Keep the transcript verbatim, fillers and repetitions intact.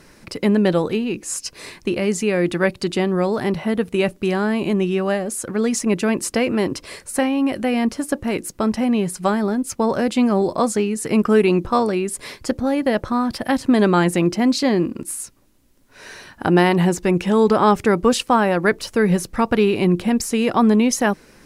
In the Middle East, the A S I O Director General and head of the F B I in the U S releasing a joint statement saying they anticipate spontaneous violence while urging all Aussies, including Pollies, to play their part at minimising tensions. A man has been killed after a bushfire ripped through his property in Kempsey on the New South